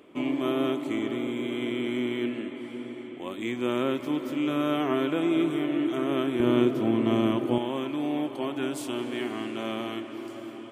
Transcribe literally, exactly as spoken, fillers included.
ماكرين وإذا تتلى عليهم آياتنا قالوا قد سمعنا